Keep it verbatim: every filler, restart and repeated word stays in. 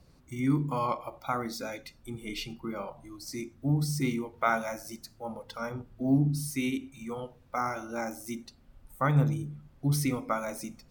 You are a parasite in Haitian Creole. You say, ou c'est yon parasite. One more time. Ou c'est yon parasite. Finally, ou c'est yon parasite.